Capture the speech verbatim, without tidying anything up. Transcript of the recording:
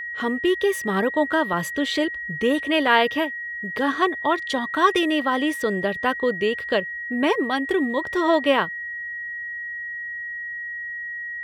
हम्पी के स्मारकों का वास्तुशिल्प देखने लायक है। गहन और चौंका देने वाली सुंदरता को देखकर मैं मंत्रमुग्ध हो गया।